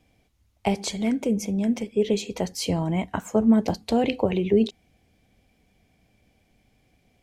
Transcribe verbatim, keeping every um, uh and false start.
Eccellente insegnante di recitazione, ha formato attori quali Luigi